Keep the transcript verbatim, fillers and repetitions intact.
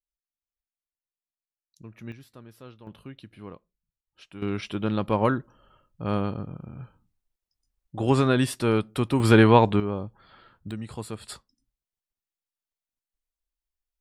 Donc tu mets juste un message dans le truc et puis voilà. Je te, je te donne la parole. Euh... Gros analyste euh, Toto, vous allez voir de, euh, de Microsoft.